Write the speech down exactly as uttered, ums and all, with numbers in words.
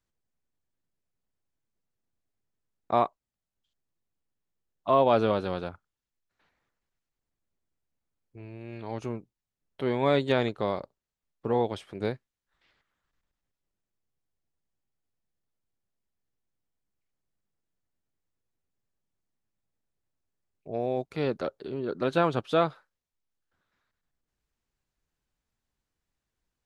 아, 어, 맞아, 맞아, 맞아. 음, 어, 좀, 또 영화 얘기하니까 들어가고 싶은데? 어, 오케이. 나, 날짜 한번 잡자.